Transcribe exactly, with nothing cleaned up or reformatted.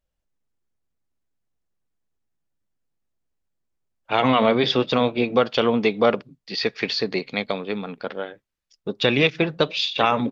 हाँ हाँ, मैं भी सोच रहा हूँ कि एक बार चलूं, एक बार जिसे फिर से देखने का मुझे मन कर रहा है। तो चलिए फिर तब शाम